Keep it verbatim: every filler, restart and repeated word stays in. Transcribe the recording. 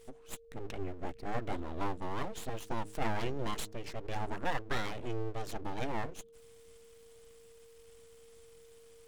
Continue with your demo low voice as the following message should be overheard by invisible ears.